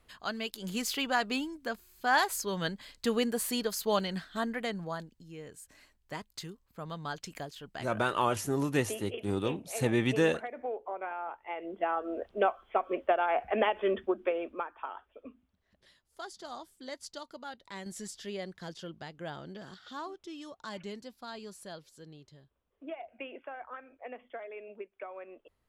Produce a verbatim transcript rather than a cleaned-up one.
on making history by being the first woman to win the seat of Swan in one hundred one years. That too from a multicultural background. Ya ben Arsenal'ı destekliyordum. Sebebi de incredible honor and um, not something that I imagined would be my path. First off, let's talk about ancestry and cultural background. How do you identify yourself, Zanita? Yeah, the, so I'm an Australian with Goan